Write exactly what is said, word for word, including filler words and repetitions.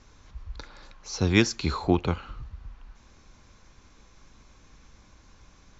советский хутор